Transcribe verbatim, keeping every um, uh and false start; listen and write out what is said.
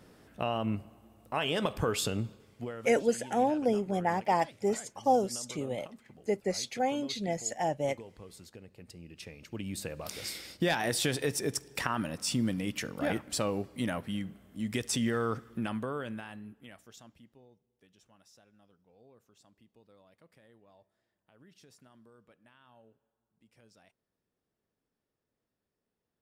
Um, I am a person where... It was only when I got this close to it that the strangeness of it... The goalpost is going to continue to change. What do you say about this? Yeah, it's just, it's it's common. It's human nature, right? Yeah. So, you know, you, you get to your number, and then, you know, for some people, they just want to set another goal, or for some people, they're like, okay, well, I reached this number, but now, because I...